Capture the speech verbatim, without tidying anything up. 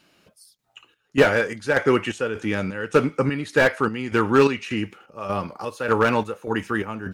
Yeah, exactly what you said at the end there. It's a, a mini stack for me. They're really cheap. Um, outside of Reynolds at forty-three hundred